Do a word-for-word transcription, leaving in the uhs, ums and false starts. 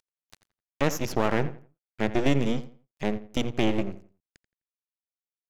S. Iswaran, Madeleine Lee, and Tin Pei Ling.